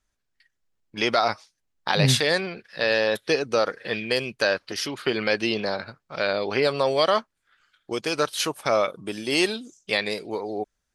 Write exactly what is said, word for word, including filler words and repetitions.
ليه بقى؟ مم. علشان آه، تقدر ان انت تشوف المدينة آه، وهي منورة، وتقدر تشوفها بالليل يعني.